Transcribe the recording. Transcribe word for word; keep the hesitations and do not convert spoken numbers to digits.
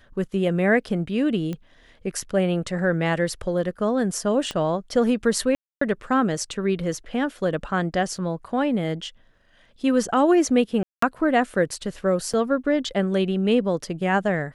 with the American beauty, explaining to her matters political and social, till he persuaded her to promise to read his pamphlet upon decimal coinage. He was always making awkward efforts to throw Silverbridge and Lady Mabel together.